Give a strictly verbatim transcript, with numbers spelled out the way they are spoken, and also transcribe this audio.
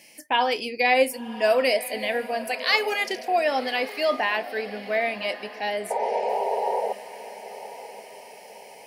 palette you guys notice, and everyone's like, I want a tutorial, and then I feel bad for even wearing it because